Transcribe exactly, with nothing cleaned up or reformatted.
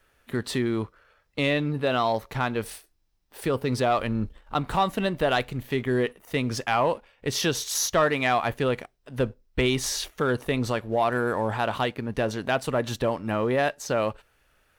or two in, then I'll kind of feel things out, and I'm confident that I can figure it things out. It's just starting out, I feel like the base for things like water or how to hike in the desert, that's what I just don't know yet. So